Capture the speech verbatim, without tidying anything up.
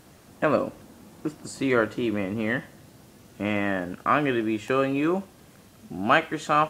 Hello, this is the C R T man here, and I'm going to be showing you Microsoft